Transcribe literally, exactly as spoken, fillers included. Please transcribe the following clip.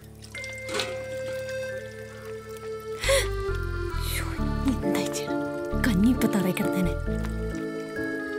കഞ്ഞി ഇപ്പൊ തറ കിടത്തേനെ.